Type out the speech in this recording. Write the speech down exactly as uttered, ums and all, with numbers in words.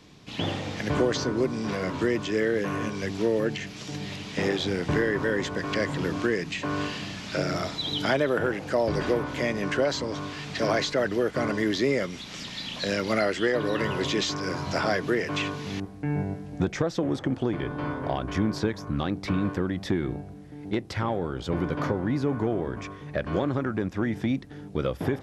And of course, the wooden uh, bridge there in, in the gorge is a very, very spectacular bridge. Uh, I never heard it called the Goat Canyon Trestle until I started work on a museum. Uh, when I was railroading, it was just the, the high bridge. The trestle was completed on June sixth, nineteen thirty-two. It towers over the Carrizo Gorge at one hundred three feet with a fifty